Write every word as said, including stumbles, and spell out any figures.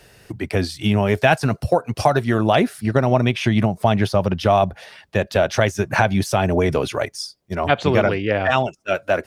Because, you know, if that's an important part of your life, you're going to want to make sure you don't find yourself at a job that uh, tries to have you sign away those rights. You know, absolutely. You yeah. balance that, that